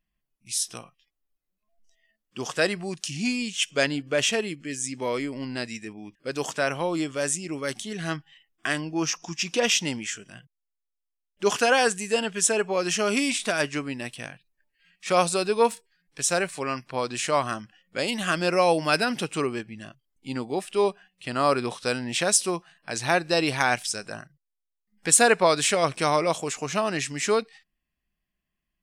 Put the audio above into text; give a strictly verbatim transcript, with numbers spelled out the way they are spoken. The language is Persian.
ایستاد. دختری بود که هیچ بنی بشری به زیبایی اون ندیده بود و دخترهای وزیر و وکیل هم انگشت کوچیکش نمی شدن. دختره از دیدن پسر پادشاه هیچ تعجبی نکرد. شاهزاده گفت پسر فلان پادشاه هم و این همه راه اومدم تا تو رو ببینم. اینو گفت و کنار دختره نشست و از هر دری حرف زدن. پسر پادشاه که حالا خوشخوشانش میشد